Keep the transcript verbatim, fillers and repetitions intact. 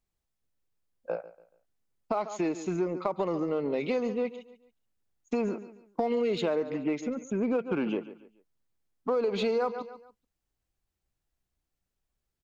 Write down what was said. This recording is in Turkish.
Taksi sizin kapınızın önüne gelecek. Siz konumu işaretleyeceksiniz, sizi götürecek. Böyle bir şey yaptık.